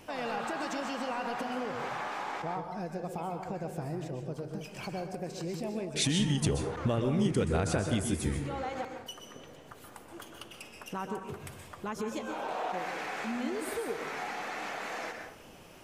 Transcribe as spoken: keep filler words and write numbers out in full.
对了，这个球就是拉的中路。 呃，这个法尔克的反手或者他的这个斜线位置。十一比九，马龙逆转拿下第四局。拉住，拉斜线，匀速。